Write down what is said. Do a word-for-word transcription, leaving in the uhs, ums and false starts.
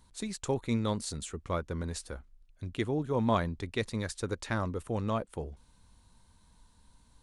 "Cease talking nonsense," replied the minister, "and give all your mind to getting us to the town before nightfall."